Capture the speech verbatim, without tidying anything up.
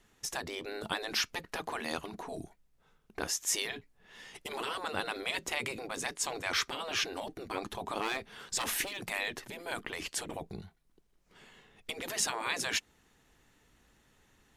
es hat eben einen spektakulären Coup. Das Ziel? Im Rahmen einer mehrtägigen Besetzung der spanischen Notenbankdruckerei so viel Geld wie möglich zu drucken. In gewisser Weise